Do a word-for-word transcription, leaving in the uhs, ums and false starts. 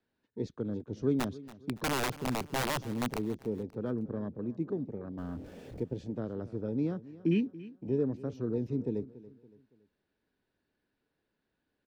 es con el que sueñas y cómo vas convertirlos en un proyecto electoral, un programa político, un programa que presentar a la ciudadanía y de demostrar solvencia intelectual.